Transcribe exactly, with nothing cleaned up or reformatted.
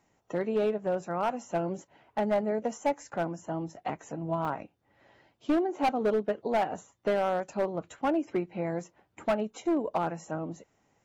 thirty-eight of those are autosomes, and then there are the sex chromosomes X and Y. Humans have a little bit less. There are a total of twenty-three pairs, twenty-two autosomes.